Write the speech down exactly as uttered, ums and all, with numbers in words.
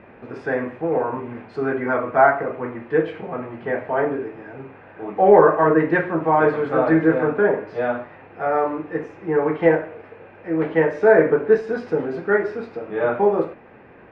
the same form, mm-hmm. so that you have a backup when you've ditched one and you can't find it again? Or are they different visors different that do different yeah. things? Yeah. Um, it's you know we can't we can't say, but this system is a great system. Yeah. Pull those